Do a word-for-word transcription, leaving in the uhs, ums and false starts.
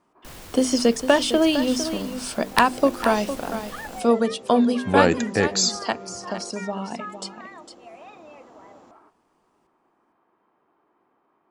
This is especially useful for Apocrypha, for which only fragments of texts have survived.